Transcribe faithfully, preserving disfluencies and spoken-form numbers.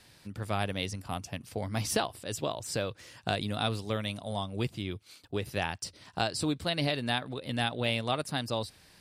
and provide amazing content for myself as well. So, uh, you know, I was learning along with you with that. Uh, so we plan ahead in that in that way. A lot of times, also